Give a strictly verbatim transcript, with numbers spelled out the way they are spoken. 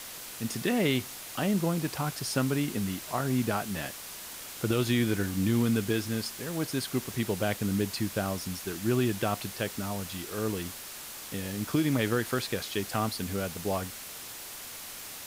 And today, I am going to talk to somebody in the R E dot net. For those of you that are new in the business, there was this group of people back in the mid two thousands that really adopted technology early, including my very first guest, Jay Thompson, who had the blog